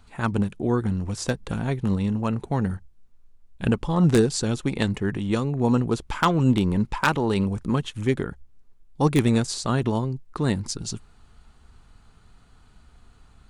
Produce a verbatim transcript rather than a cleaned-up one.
cabinet organ was set diagonally in one corner, and upon this, as we entered, a young woman was pounding and paddling with much vigor, while giving us sidelong glances of